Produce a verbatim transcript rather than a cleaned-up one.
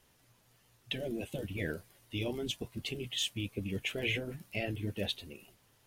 During the third year, the omens will continue to speak of your treasure and your destiny.